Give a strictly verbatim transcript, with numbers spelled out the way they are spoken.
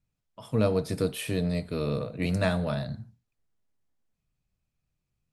后来我记得去那个云南玩。